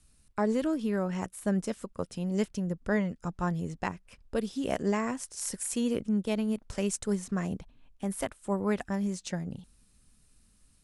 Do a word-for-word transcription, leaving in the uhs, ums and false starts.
Our little hero had some difficulty in lifting the burden upon his back, but he at last succeeded in getting it placed to his mind and set forward on his journey.